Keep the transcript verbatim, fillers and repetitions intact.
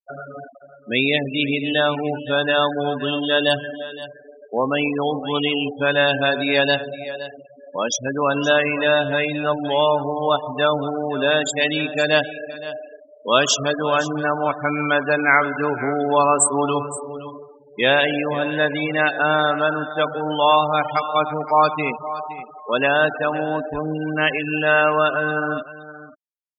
من يهده الله فلا مضل له ومن يضلل فلا هادي له وأشهد أن لا إله إلا الله وحده لا شريك له وأشهد أن محمدا عبده ورسوله يا أيها الذين آمنوا اتقوا الله حق تقاته ولا تموتن إلا وأنتم